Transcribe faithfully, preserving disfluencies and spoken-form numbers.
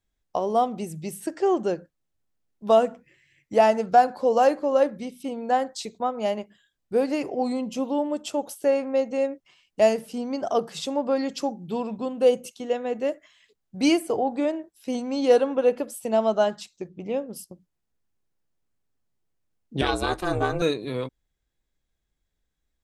Allah'ım biz bir sıkıldık. Bak yani ben kolay kolay bir filmden çıkmam. Yani böyle oyunculuğumu çok sevmedim. Yani filmin akışımı böyle çok durgun da etkilemedi. Biz o gün filmi yarım bırakıp sinemadan çıktık biliyor musun? Ya zaten ben de e,